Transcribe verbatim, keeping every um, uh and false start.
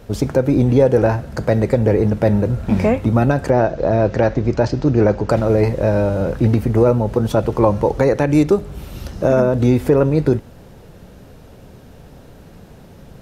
musik, tapi India adalah kependekan dari independen, okay. di mana kre, uh, kreativitas itu dilakukan oleh uh, individual maupun satu kelompok. Kayak tadi itu uh, hmm. di film itu